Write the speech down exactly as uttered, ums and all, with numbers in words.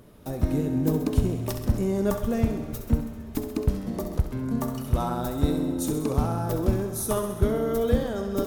I get no kick in a plane, flying too high with some girl in the